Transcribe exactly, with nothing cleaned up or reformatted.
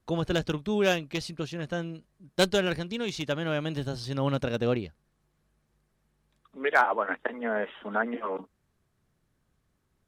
cómo está la estructura, en qué situación están, tanto en el argentino y si también obviamente estás haciendo alguna otra categoría. Mirá, bueno, este año es un año